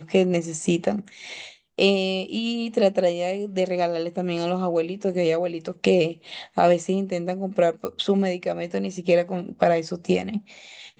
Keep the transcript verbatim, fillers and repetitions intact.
que necesitan. Eh, y trataría de de regalarles también a los abuelitos, que hay abuelitos que a veces intentan comprar p- sus medicamentos, ni siquiera con- para eso tienen.